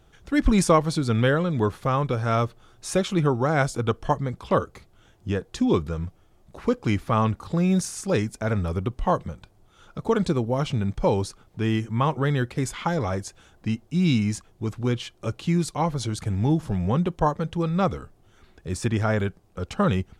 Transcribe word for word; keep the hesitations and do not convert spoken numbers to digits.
Three police officers in Maryland were found to have sexually harassed a department clerk, yet two of them quickly found clean slates at another department. According to the Washington Post, the Mount Rainier case highlights the ease with which accused officers can move from one department to another. A city hired attorney